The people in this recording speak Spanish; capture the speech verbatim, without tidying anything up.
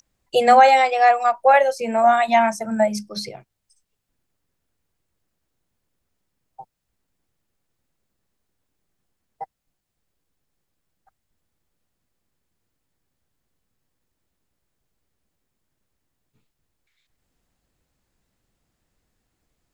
y no vayan a llegar a un acuerdo, si no vayan a hacer una discusión.